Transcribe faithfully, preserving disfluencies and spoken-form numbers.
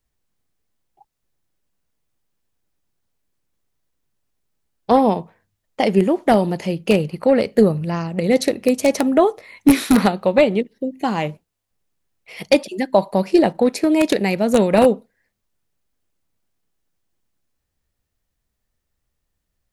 Ồ, tại vì lúc đầu mà thầy kể thì cô lại tưởng là đấy là chuyện cây tre chăm đốt, nhưng mà có vẻ như không phải. Ê, chính ra có có khi là cô chưa nghe chuyện này bao giờ đâu.